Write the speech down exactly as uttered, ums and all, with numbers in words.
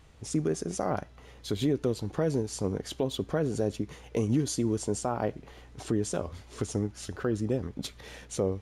and see what's inside. So she'll throw some presents, some explosive presents at you, and you'll see what's inside for yourself for some, some crazy damage. So